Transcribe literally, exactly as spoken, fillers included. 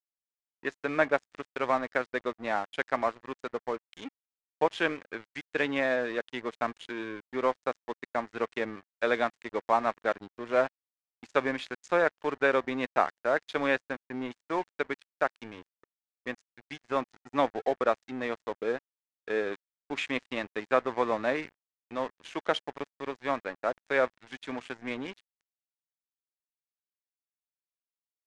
Jestem mega sfrustrowany każdego dnia, czekam aż wrócę do Polski, po czym w witrynie jakiegoś tam biurowca spotykam wzrokiem eleganckiego pana w garniturze i sobie myślę, co ja kurde robię nie tak, tak? Czemu ja jestem w tym miejscu? Chcę być w takim miejscu. Więc widząc znowu obraz innej osoby, yy, uśmiechniętej, zadowolonej, no szukasz po prostu rozwiązań, tak? Co ja w życiu muszę zmienić?